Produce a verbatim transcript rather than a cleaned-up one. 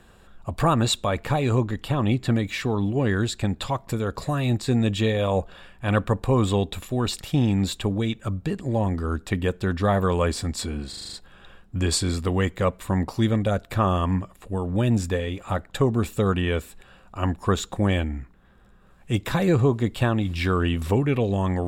A promise by Cuyahoga County to make sure lawyers can talk to their clients in the jail, and a proposal to force teens to wait a bit longer to get their driver licenses. This is the Wake Up from Cleveland dot com for Wednesday, October thirtieth. I'm Chris Quinn. A Cuyahoga County jury voted along a